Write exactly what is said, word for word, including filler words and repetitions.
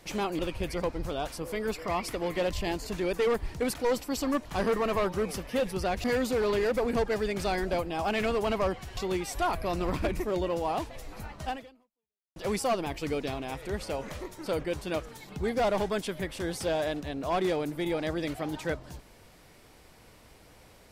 Mountain, the kids are hoping for that, so fingers crossed that we'll get a chance to do it. They were, it was closed for some, I heard one of our groups of kids was actually here earlier, but we hope everything's ironed out now. And I know that one of our actually stuck on the ride for a little while. And again, we saw them actually go down after, so so good to know. We've got a whole bunch of pictures uh, and, and audio and video and everything from the trip.